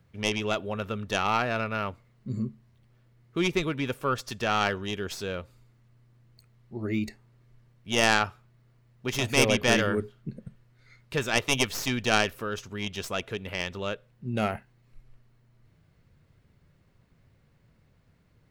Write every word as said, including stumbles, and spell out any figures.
Maybe let one of them die? I don't know. Mm-hmm. Who do you think would be the first to die, Reed or Sue? Reed. Yeah. Which is maybe like better. Because I think if Sue died first, Reed just like couldn't handle it. No.